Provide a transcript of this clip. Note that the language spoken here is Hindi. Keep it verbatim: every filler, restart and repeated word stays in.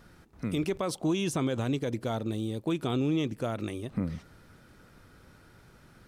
इनके पास कोई संवैधानिक अधिकार नहीं है, कोई कानूनी अधिकार नहीं है।